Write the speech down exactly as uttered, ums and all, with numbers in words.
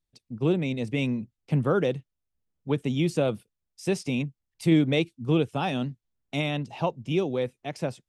glutamine is being converted with the use of cysteine to make glutathione and help deal with excess